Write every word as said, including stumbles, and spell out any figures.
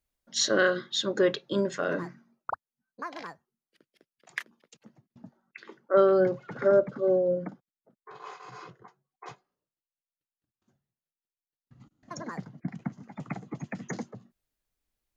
So, some good info. Oh, purple.